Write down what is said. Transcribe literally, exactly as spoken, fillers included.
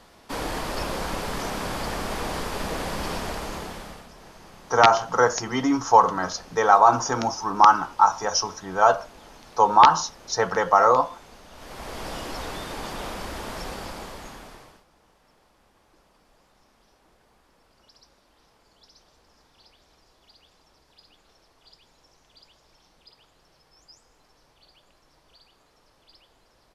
Tras recibir informes del avance musulmán hacia su ciudad, Tomás se preparó